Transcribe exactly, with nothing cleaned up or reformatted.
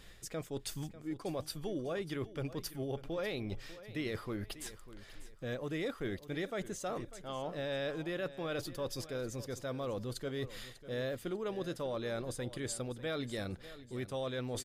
Kan få tv- komma tvåa i gruppen på två poäng. Det är sjukt. Eh, och det är sjukt, men det är faktiskt sant. Ja. Eh, det är rätt många resultat som ska, som ska stämma då. Då ska vi eh, förlora mot Italien och sen kryssa mot Belgien. Och Italien måste